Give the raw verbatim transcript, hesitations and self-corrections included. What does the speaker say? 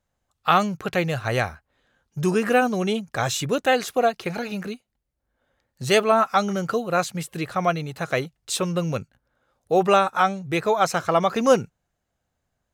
आं फोथायनो हाया दुगैग्रा न'नि गासिबो टाइल्सफोरा खेंख्रा-खेंख्रि! जेब्ला आं नोंखौ राजमिस्ट्रि खामानिनि थाखाय थिसनदोंमोन, अब्ला आं बेखौ आसा खालामाखैमोन!